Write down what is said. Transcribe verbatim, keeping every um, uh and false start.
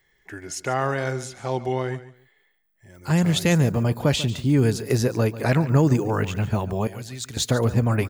to star as Hellboy. And I understand that, but my question to you is, is it like, I don't know the origin of Hellboy. Is he going to start with him already